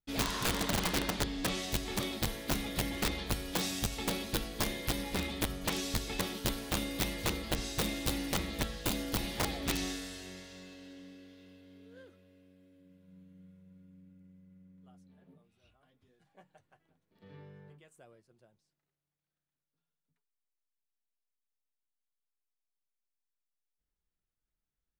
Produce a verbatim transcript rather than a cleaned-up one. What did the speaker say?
Lost some headphones there, huh? I did. It gets that way sometimes.